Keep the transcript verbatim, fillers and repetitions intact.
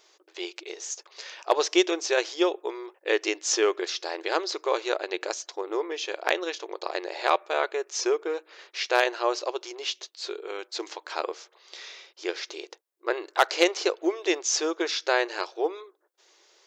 Weg ist. Aber es geht uns ja hier um äh, den Zirkelstein. Wir haben sogar hier eine gastronomische Einrichtung oder eine Herberge, Zirkelsteinhaus, aber die nicht zu, äh, zum Verkauf hier steht. Man erkennt hier um den Zirkelstein herum